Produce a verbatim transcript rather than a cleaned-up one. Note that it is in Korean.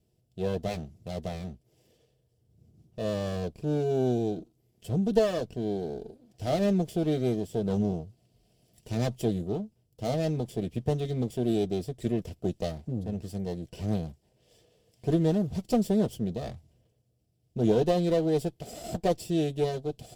여당, 야당, 어, 그, 전부 다 그, 다양한 목소리에 대해서 너무 강압적이고, 다양한 목소리, 비판적인 목소리에 대해서 귀를 닫고 있다. 음. 저는 그 생각이 강해요. 그러면은 확장성이 없습니다. 뭐 여당이라고 해서 똑같이 얘기하고